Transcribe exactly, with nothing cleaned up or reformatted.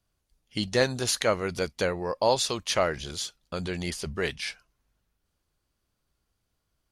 He then discovered that there were also charges underneath the bridge.